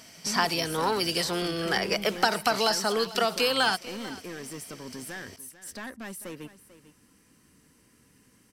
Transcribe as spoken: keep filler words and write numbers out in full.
necessària, no? Vull dir que és un... Per, per la salut pròpia... La...